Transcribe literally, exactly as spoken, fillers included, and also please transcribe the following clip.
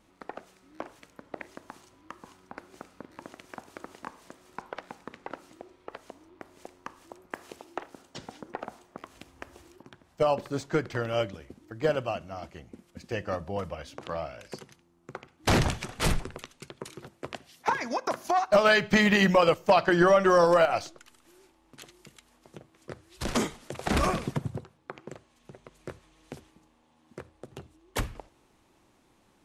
Phelps, this could turn ugly. Forget about knocking. Let's take our boy by surprise. Hey, what the fuck? L A P D, motherfucker, you're under arrest.